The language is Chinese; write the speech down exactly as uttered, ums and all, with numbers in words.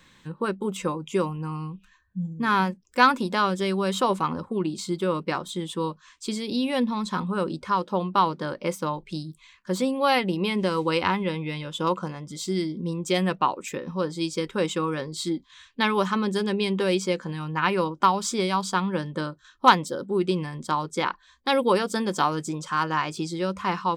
会不求救呢？嗯、那刚刚提到的这一位受访的护理师就有表示说，其实医院通常会有一套通报的 S O P， 可是因为里面的维安人员有时候可能只是民间的保全或者是一些退休人士，那如果他们真的面对一些可能有拿有刀械要伤人的患者，不一定能招架，那如果又真的找了警察来，其实就太耗